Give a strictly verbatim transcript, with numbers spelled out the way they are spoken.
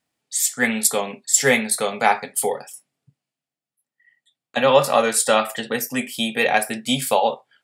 strings going strings going back and forth. And all this other stuff, just basically keep it as the default